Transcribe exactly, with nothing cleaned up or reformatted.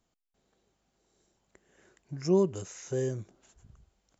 джо дассен